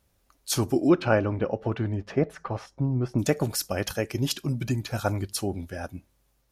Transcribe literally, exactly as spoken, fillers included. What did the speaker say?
Zur Beurteilung der Opportunitätskosten müssen Deckungsbeiträge nicht unbedingt herangezogen werden.